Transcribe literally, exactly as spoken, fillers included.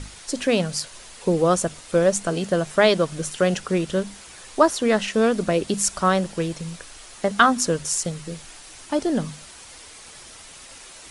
Citrinus, who was at first a little afraid of the strange creature, was reassured by its kind greeting, and answered simply, "I don't know."